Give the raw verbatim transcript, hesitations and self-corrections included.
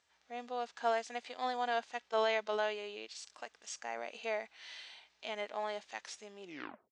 rainbow of colors. And if you only want to affect the layer below you, you just click this guy right here, and it only affects the immediate